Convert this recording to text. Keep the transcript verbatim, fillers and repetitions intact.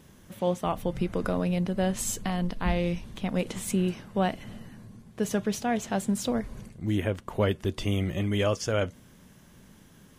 Full, thoughtful people going into this, and I can't wait to see what the Superstars has in store. We have quite the team, and we also have